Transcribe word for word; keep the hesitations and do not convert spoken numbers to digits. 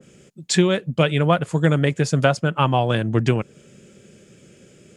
to it. But you know what? If we're going to make this investment, I'm all in. We're doing it.